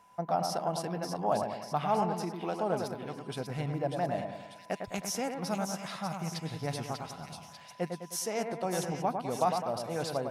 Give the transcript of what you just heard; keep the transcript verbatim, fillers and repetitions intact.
kanssa on se, mitä mä voin. Mä haluan, että siitä tulee todellista, kun joku kysyy, että hei, miten menee. Että et se, että mä sanon, että haa, tiedätkö mitä Jeesus rakastaa? Että et se, että toi olisi mun vakio vastaus, ei olisi vain